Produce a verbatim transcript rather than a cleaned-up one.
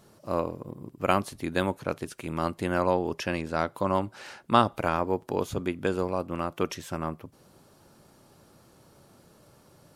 v rámci tých demokratických mantinelov určených zákonom má právo pôsobiť bez ohľadu na to, či sa nám to